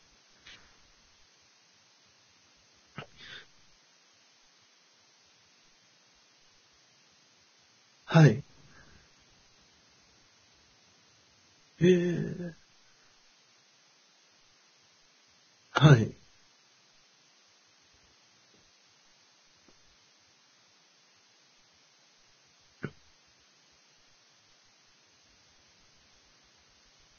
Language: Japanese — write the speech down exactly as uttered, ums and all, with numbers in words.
はい。ええ。はい。